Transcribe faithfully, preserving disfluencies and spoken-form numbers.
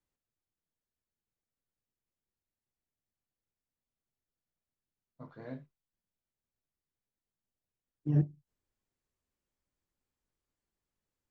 Ok. Bien.